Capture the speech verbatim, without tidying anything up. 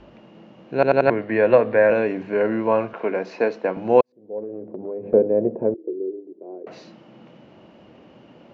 Life would be a lot better if everyone could access their most important information anytime from any device.